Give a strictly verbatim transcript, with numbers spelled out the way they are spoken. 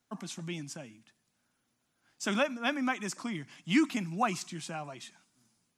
purpose for being saved. So let me, let me make this clear. You can waste your salvation.